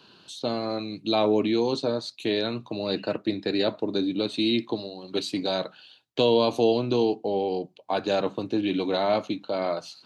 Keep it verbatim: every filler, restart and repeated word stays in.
tan laboriosas, que eran como de carpintería, por decirlo así, como investigar todo a fondo o hallar fuentes bibliográficas,